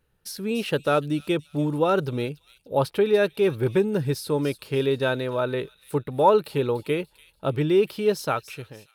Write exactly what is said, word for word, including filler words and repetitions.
वीं शताब्दी के पूर्वार्ध में ऑस्ट्रेलिया के विभिन्न हिस्सों में खेले जाने वाले फ़ुटबॉल खेलों के अभिलेखीय साक्ष्य हैं।